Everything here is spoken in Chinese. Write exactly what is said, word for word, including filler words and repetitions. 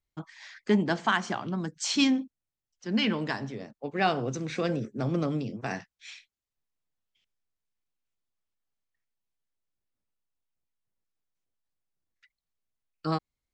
跟你的发小那么亲，就那种感觉。我不知道我这么说你能不能明白？